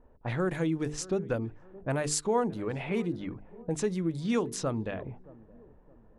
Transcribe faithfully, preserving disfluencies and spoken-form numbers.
I heard how you withstood them, and I scorned you and hated you, and said you would yield someday.